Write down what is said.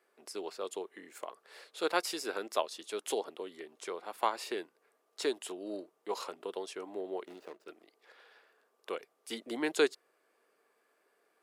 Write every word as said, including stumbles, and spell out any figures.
子，我是要做预防，所以他其实很早期就做很多研究，他发现建筑物有很多东西会默默影响着你。对，里面最